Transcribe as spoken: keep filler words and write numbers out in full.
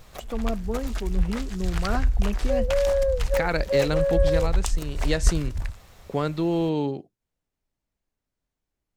tomar banho, pô, no rio, no mar, como é que é? Cara, ela é um pouco gelada assim. E assim, quando